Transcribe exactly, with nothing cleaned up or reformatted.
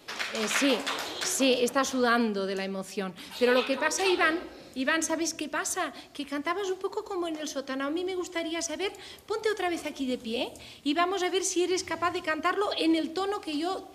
Eh, sí, sí, está sudando de la emoción. Pero lo que pasa, Iván, Iván, ¿sabes qué pasa? Que cantabas un poco como en el sótano. A mí me gustaría saber, ponte otra vez aquí de pie y vamos a ver si eres capaz de cantarlo en el tono que yo